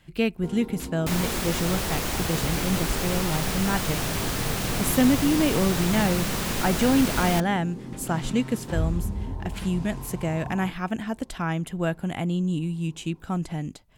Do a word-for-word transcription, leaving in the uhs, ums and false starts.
A gig with Lucasfilm and its visual effects division Industrial Light and Magic. As some of you may already know, I joined I L M slash Lucasfilms a few months ago and I haven't had the time to work on any new YouTube content.